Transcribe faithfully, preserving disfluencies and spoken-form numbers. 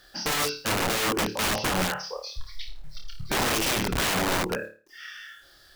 This is also matchless. Let me change the pen a little bit.